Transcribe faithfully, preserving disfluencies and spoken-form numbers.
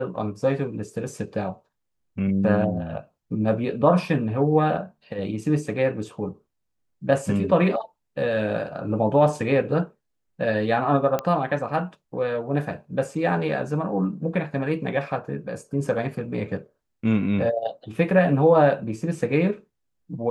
الانكزايتي والاسترس بتاعه، امم فما بيقدرش ان هو آه، يسيب السجاير بسهوله. بس في امم طريقه آه، لموضوع السجاير ده. آه، يعني انا جربتها مع كذا حد و- ونفعت، بس يعني زي ما نقول ممكن احتماليه نجاحها تبقى ستين سبعين في المية كده. امم آه، الفكره ان هو بيسيب السجاير